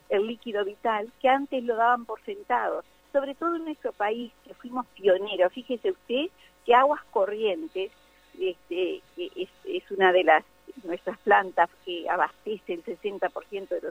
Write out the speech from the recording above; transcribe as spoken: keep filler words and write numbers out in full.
el líquido vital, que antes lo daban por sentado, sobre todo en nuestro país, que fuimos pioneros. Fíjese usted que Aguas Corrientes este, es, es una de las nuestras plantas que abastece el sesenta por ciento de